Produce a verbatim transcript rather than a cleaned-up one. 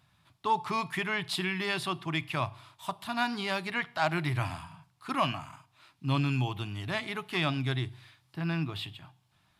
또 그 귀를 진리에서 돌이켜 허탄한 이야기를 따르리라. 그러나 너는 모든 일에 이렇게 연결이 되는 것이죠.